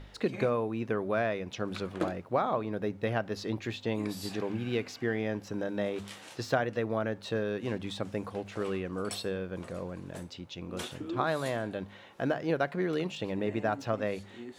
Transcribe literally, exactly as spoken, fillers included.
This could go either way in terms of like, wow, you know, they, they had this interesting yes. digital media experience, and then they decided they wanted to, you know, do something culturally immersive and go and, and teach English in Thailand, and, and that, you know, that could be really interesting, and maybe that's how they